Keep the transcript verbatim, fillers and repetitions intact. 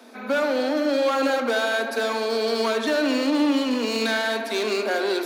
ونباتا وجنات